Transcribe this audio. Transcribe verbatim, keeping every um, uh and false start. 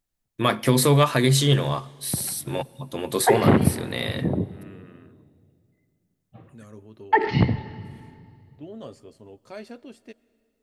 まあ競争が激しいのは、すももともとそうなんですよね。うーん、なるほど。どうなんですか、その会社として